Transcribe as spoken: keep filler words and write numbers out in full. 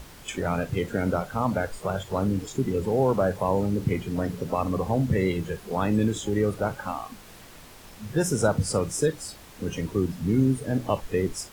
Patreon at patreon.com backslash Blind Ninja Studios, or by following the page and link at the bottom of the homepage at blind ninja studios dot com. This is episode six, which includes news and updates